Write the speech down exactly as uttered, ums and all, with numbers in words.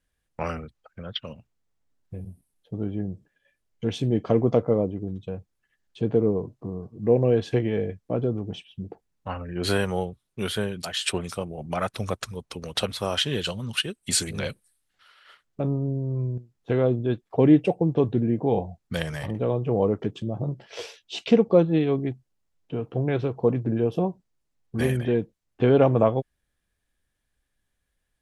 아유, 당연하죠. 네. 저도 지금 열심히 갈고 닦아가지고 이제 제대로 그 러너의 세계에 빠져들고 싶습니다. 아, 요새 뭐, 요새 날씨 좋으니까 뭐, 마라톤 같은 것도 뭐, 참가하실 예정은 혹시 있으신가요? 네. 한 제가 이제 거리 조금 더 늘리고 네네. 당장은 좀 어렵겠지만 한 십 킬로미터까지 여기 저 동네에서 거리 늘려서 물론 네네. 이제 대회를 한번 나가고